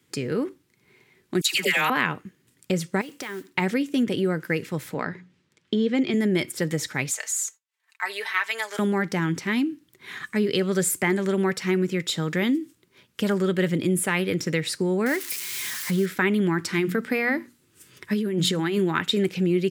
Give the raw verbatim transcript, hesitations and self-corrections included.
do, once you get it all out, is write down everything that you are grateful for, even in the midst of this crisis. Are you having a little more downtime? Are you able to spend a little more time with your children? Get a little bit of an insight into their schoolwork? Are you finding more time for prayer? Are you enjoying watching the community